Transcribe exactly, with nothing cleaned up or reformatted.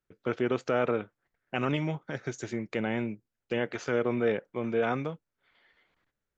Prefiero estar anónimo, este, sin que nadie tenga que saber dónde, dónde ando.